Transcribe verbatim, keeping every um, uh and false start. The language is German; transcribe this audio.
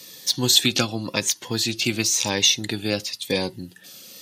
Das muss wiederum als positives Zeichen gewertet werden.